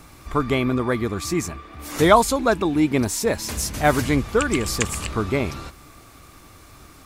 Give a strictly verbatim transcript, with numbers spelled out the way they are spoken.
per game in the regular season. They also led the league in assists, averaging thirty assists per game.